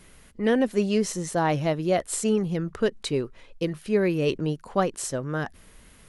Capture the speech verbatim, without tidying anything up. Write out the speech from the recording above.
None of the uses I have yet seen him put to infuriate me quite so much.